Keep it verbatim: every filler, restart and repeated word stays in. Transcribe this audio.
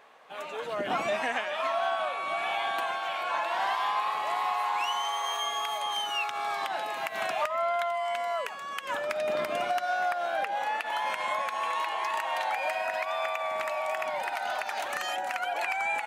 Not too worried.